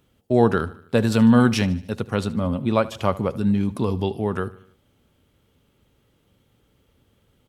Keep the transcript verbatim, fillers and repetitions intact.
order that is emerging at the present moment. We like to talk about the new global order.